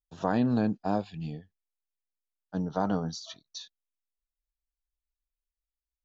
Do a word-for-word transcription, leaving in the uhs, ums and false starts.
Vineland Avenue and Vanowen Street.